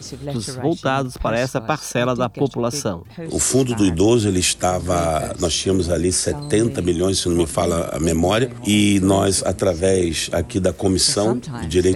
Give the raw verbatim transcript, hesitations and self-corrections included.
voltados para essa parcela da população. O fundo do idoso, ele estava, nós tínhamos ali setenta milhões, se não me falha a memória, e nós, através aqui da Comissão de Direitos